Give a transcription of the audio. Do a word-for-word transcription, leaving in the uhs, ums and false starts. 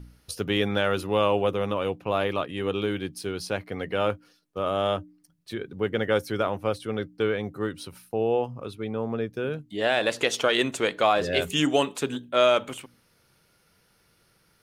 to be in there as well, whether or not he'll play, like you alluded to a second ago. But uh, do, we're going to go through that one first. Do you want to do it in groups of four, as we normally do? Yeah, let's get straight into it, guys. Yeah. If you want to... Uh,